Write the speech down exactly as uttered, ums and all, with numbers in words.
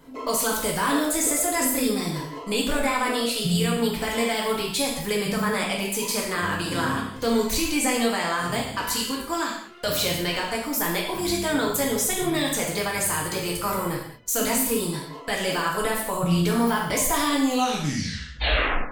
Oslavte Vánoce se SodaStreamem. Nejprodávanější výrobník perlivé vody Jet v limitované edici černá a bílá, tomu tři designové láhve a příchuť kola. To vše v Megapeku za neuvěřitelnou cenu sedmnáct set devadesát devět korun. SodaStream. Perlivá voda v pohodlí domova bez tahání lahví.